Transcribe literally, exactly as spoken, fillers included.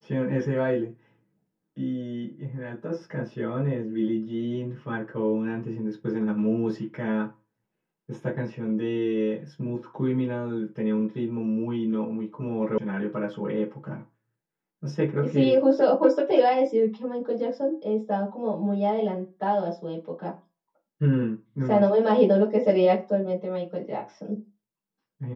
Sí, ese baile. Y en general todas sus canciones, Billie Jean, marcó un antes y un después en la música. Esta canción de Smooth Criminal tenía un ritmo muy, no, muy como revolucionario para su época. No sé, creo Sí, que justo, justo te iba a decir que Michael Jackson estaba como muy adelantado a su época. mm, O sea, no me demasiado. imagino lo que sería actualmente Michael Jackson.